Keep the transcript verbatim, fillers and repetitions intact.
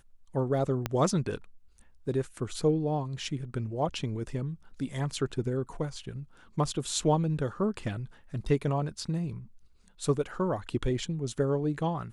Or rather, wasn't it, that if for so long she had been watching with him, the answer to their question must have swum into her ken and taken on its name, so that her occupation was verily gone,